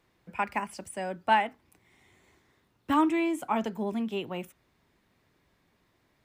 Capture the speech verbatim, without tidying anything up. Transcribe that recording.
podcast episode, but boundaries are the golden gateway.